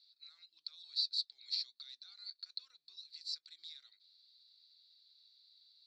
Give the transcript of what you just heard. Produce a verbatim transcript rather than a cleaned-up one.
Нам удалось с помощью Гайдара, который был вице-премьером.